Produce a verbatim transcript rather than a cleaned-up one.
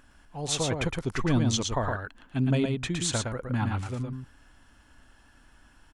Also, also I took the twins apart and made two separate men of them.